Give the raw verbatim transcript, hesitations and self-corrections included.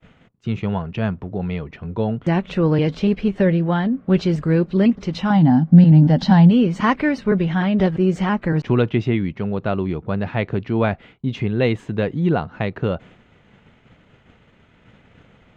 竞选网站不过没有成功。Actually, a G P thirty-one, which is group linked to China, meaning that Chinese hackers were behind of these hackers. 除了这些与中国大陆有关的骇客之外，一群类似的伊朗骇客